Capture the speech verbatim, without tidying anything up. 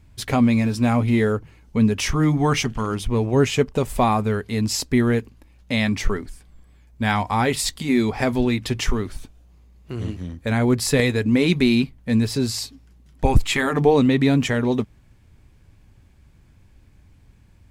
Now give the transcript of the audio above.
is coming and is now here, when the true worshipers will worship the Father in spirit and truth. Now, I skew heavily to truth. Mm-hmm. And I would say that maybe, and this is both charitable and maybe uncharitable,